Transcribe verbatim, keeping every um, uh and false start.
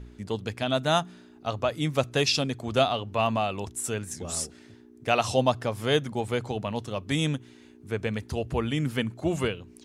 ידידות בקנדה, ארבעים ותשע נקודה ארבע מעלות צלזיוס. וואו. גל החום הכבד גובה קורבנות רבים, ובמטרופולין ונקובר,